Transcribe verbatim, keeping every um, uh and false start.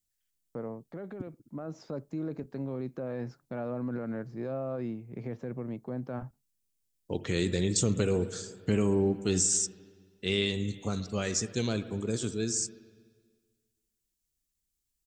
Pero creo que lo más factible que tengo ahorita es graduarme de la universidad y ejercer por mi cuenta. Ok, Denilson, pero, pero pues en cuanto a ese tema del Congreso, eso es